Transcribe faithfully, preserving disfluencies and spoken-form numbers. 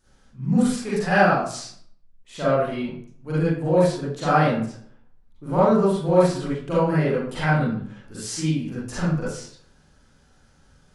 "Musketeers!" shouted he, with the voice of a giant, with one of those voices which dominate a cannon, the sea, the tempest.